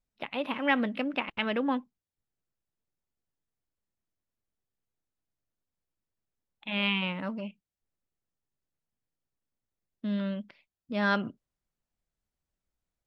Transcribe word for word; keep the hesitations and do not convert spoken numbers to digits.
Trải thảm ra mình cắm trại mà đúng không? À, ok. Ừ. Giờ